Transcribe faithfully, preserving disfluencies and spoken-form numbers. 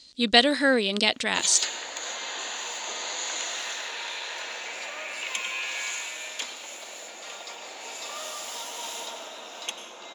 You better hurry and get dressed.